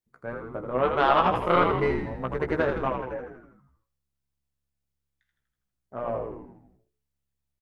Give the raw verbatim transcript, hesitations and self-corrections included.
فاهم؟ فاللي هو انا انا حاطط فرق ليه؟ هما كده كده هيطلعوا قدام. اه